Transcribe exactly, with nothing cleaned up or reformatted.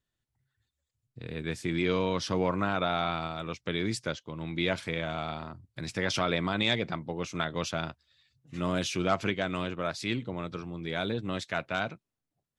eh, decidió sobornar a los periodistas con un viaje a, en este caso a Alemania, que tampoco es una cosa, no es Sudáfrica, no es Brasil, como en otros mundiales, no es Qatar.